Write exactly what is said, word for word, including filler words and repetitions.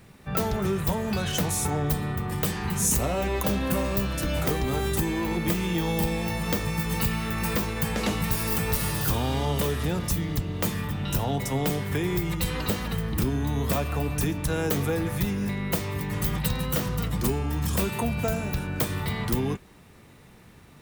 Dans le vent ma chanson s'accomplote comme un tourbillon. Quand reviens-tu dans ton pays nous raconter ta nouvelle vie? D'autres compères, d'autres